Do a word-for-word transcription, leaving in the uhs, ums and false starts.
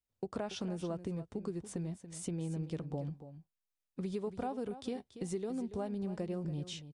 украшенный золотыми пуговицами с семейным гербом. В его правой руке зеленым пламенем горел меч,